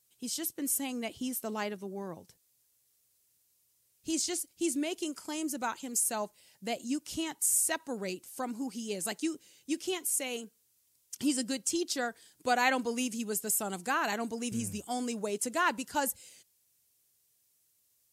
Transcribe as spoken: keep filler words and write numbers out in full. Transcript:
He's just been saying that he's the light of the world. He's just, he's making claims about himself that you can't separate from who he is. Like you, you can't say he's a good teacher, but I don't believe he was the Son of God. I don't believe mm. he's the only way to God, because